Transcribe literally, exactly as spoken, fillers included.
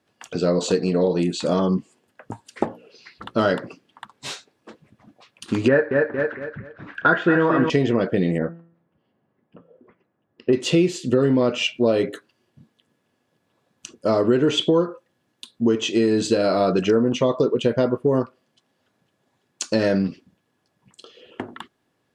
because I will sit and eat all these. Um, all right. You get, get, get, get, get. Actually, you know what? I'm changing my opinion here. It tastes very much like uh, Ritter Sport, which is uh, the German chocolate, which I've had before. And